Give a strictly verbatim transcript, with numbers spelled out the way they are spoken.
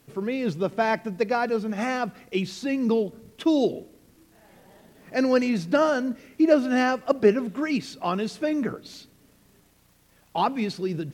for me is the fact that the guy doesn't have a single tool. And when he's done, he doesn't have a bit of grease on his fingers. Obviously, the